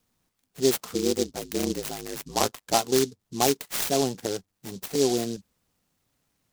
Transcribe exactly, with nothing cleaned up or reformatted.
It is created by game designers Mark Gottlieb, Mike Selinker, and Teeuwynn